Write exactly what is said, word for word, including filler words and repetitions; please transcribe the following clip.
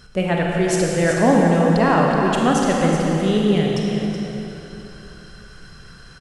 They had a priest of their own, no doubt, which must have been convenient.